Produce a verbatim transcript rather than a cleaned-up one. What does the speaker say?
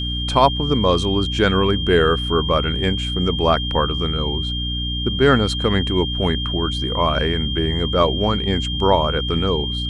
Top of the muzzle is generally bare for about an inch from the black part of the nose, the bareness coming to a point towards the eye and being about one inch broad at the nose.